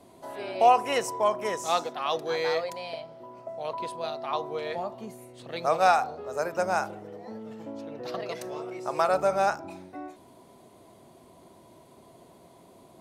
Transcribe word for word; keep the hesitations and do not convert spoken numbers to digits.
Polkis, Polkis. Ah, gak tau gue. Gak tau ini. Polkis mah tau gue. Polkis. Sering. Tau gak? Mas Ari tau gak? Sering tangkap. Amara tau gak?